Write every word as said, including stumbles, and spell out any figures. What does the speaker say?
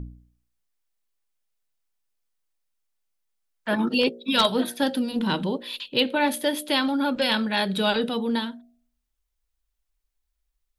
তাহলে কি অবস্থা তুমি ভাবো। এরপর আস্তে আস্তে এমন হবে আমরা জল পাবো না।